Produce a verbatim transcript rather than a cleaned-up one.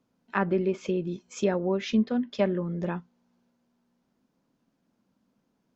Ha delle sedi sia a Washington che a Londra.